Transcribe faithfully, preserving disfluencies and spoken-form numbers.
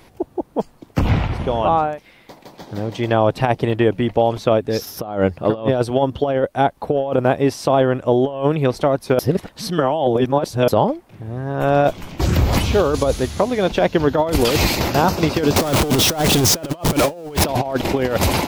It's gone. Bye. And L G now attacking into a B bomb site. That Siren alone. He has one player at quad, and that is Siren alone. He'll start to smell. He must have song. Uh, sure, but they're probably going to check him regardless. Nafany's here to try and pull distraction and set him up, and oh, it's a hard clear.